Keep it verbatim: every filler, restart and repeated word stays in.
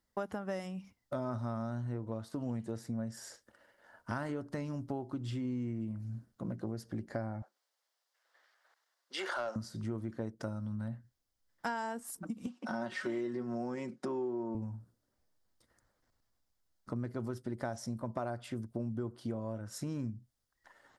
Boa também. Aham, eu gosto muito, assim, mas. Ah, eu tenho um pouco de. Como é que eu vou explicar? De ranço de ouvir Caetano, né? Ah, sim. Acho ele muito. Como é que eu vou explicar assim, comparativo com o Belchior, assim?